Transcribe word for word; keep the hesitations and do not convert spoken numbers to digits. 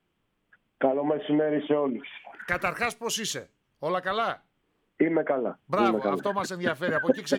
Καλό μεσημέρι σε όλους. Καταρχάς, πώς είσαι? Όλα καλά? Είμαι καλά. Μπράβο, Είμαι καλά. Αυτό μας ενδιαφέρει. Από εκεί ξεκινάμε.